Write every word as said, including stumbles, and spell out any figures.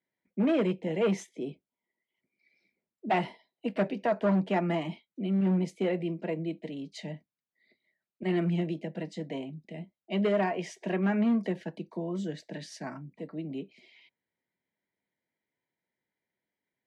meriteresti. Beh, è capitato anche a me nel mio mestiere di imprenditrice, nella mia vita precedente, ed era estremamente faticoso e stressante, quindi